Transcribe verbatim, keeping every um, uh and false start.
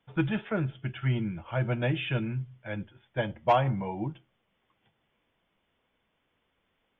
The difference between hibernation and standby mode?